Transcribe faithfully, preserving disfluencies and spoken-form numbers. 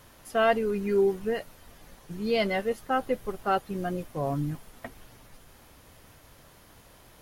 Zaryu'yev viene arrestato e portato in manicomio.